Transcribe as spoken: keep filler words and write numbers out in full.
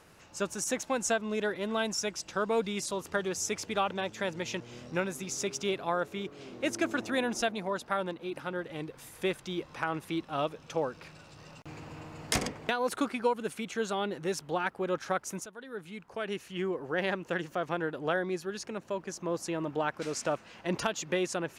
So it's a six point seven liter inline six turbo diesel. It's paired to a six-speed automatic transmission known as the sixty-eight R F E. It's good for three hundred seventy horsepower and then eight hundred fifty pound-feet of torque. Now let's quickly go over the features on this Black Widow truck. Since I've already reviewed quite a few Ram thirty-five hundred Laramies, we're just going to focus mostly on the Black Widow stuff and touch base on a few